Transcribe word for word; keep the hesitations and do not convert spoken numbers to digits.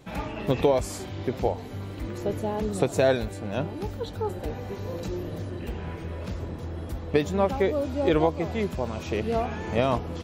Nu tuos, tipo, socialinius, socialinius ne? Nu, kažkas taip. Bet žinok, ir Vokietijai panašiai. Jo. Jo.